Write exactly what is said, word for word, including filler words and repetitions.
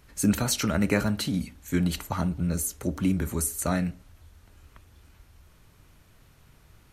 sind fast schon eine Garantie für nicht vorhandenes Problembewusstsein.